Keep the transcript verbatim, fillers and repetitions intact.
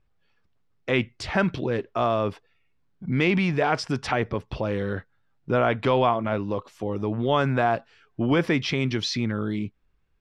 a template of maybe that's the type of player that I go out and I look for, the one that with a change of scenery